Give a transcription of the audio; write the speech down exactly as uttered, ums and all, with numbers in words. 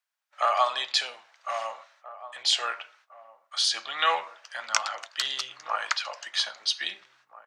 uh, I'll need to uh, insert a sibling node, and I'll have B, my topic sentence B,